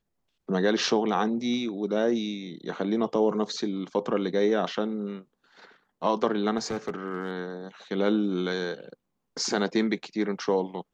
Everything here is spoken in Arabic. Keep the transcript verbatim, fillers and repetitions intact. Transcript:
في مجال الشغل عندي، وده ي- يخليني اطور نفسي الفترة اللي جاية عشان اقدر ان انا اسافر آه، خلال آه، السنتين بالكتير ان شاء الله.